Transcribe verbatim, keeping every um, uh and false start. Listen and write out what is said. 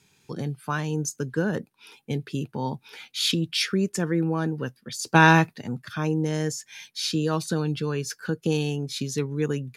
and finds the good in people. She treats everyone with respect and kindness. She also enjoys cooking. She's a really